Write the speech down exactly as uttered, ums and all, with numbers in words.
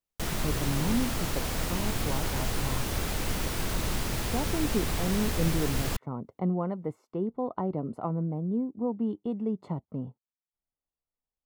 Take a moment to subscribe to our podcast. Step into any Indian restaurant and one of the staple items on the menu will be idli chutney.